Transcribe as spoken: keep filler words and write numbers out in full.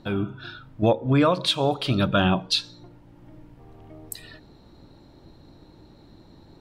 So what we are talking about